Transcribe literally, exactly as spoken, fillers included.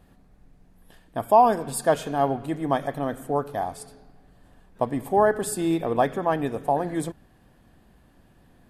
Now, following the discussion, I will give you my economic forecast. But before I proceed, I would like to remind you that the following views are